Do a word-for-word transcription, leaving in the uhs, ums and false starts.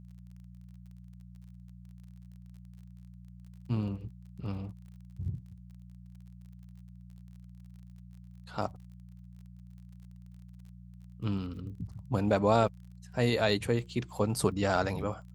อืมอืมครับอืมเหมือนแบบว่าให้ไอช่วยคิดค้นสูตรยาอะไรอย่างงี้ป่ะ